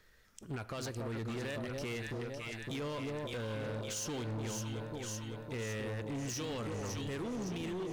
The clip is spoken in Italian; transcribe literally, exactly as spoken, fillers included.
Una cosa che voglio dire è che io eh, sogno eh, un giorno per un minuto